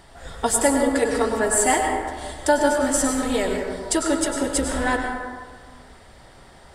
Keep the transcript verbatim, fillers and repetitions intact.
Os tengo que convencer, todos me sonríen. Choco, choco, chocolate.